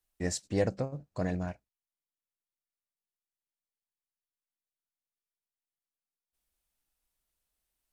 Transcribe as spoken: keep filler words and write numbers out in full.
y despierto con el mar.